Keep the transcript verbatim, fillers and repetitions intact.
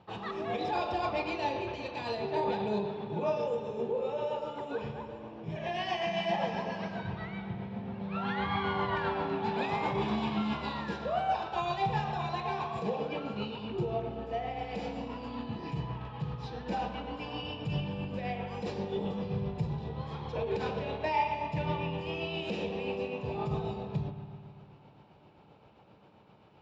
ไม่ชอบชอบเพลงนี้เลยพี่ตีลังกาเลยชอบแบบดูว้าวต่อเลยค่ะต่อเลยค่ะวันยังดีวันแรงฉันรอยังดีกินแรงฉันทำจะแรงจนนี้